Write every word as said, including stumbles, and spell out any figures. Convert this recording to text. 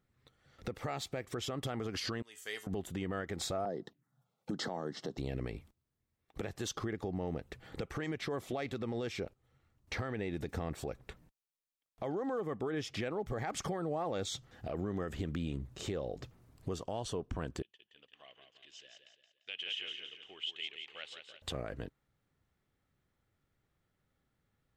The prospect for some time was extremely favorable to the American side, who charged at the enemy. But at this critical moment, the premature flight of the militia terminated the conflict. A rumor of a British general, perhaps Cornwallis, a rumor of him being killed, was also printed in the Providence Gazette. That just shows you the poor state of press at that time.